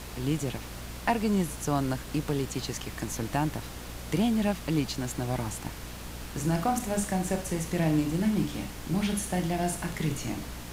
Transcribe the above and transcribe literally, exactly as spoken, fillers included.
лидеров, организационных и политических консультантов, тренеров личностного роста. Знакомство с концепцией спиральной динамики может стать для вас открытием.